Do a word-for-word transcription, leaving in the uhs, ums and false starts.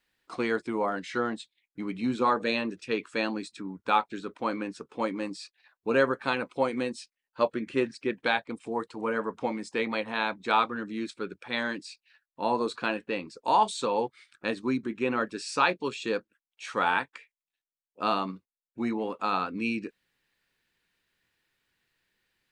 clear through our insurance. You would use our van to take families to doctor's appointments, appointments, whatever kind of appointments, helping kids get back and forth to whatever appointments they might have, job interviews for the parents, all those kind of things. Also, as we begin our discipleship track, um, we will uh, need